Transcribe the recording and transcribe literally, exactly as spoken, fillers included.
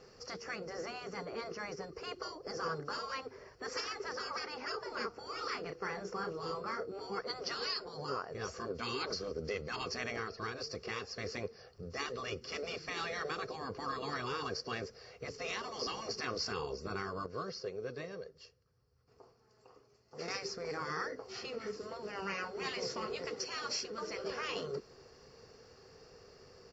to treat disease and injuries in people is ongoing. The science is already helping our four-legged friends live longer, more enjoyable lives. Yeah, from dogs with debilitating arthritis to cats facing deadly kidney failure, medical reporter Lori Lyle explains it's the animal's own stem cells that are reversing the damage. Hey, sweetheart. She was moving around really slow. You could tell she was in pain.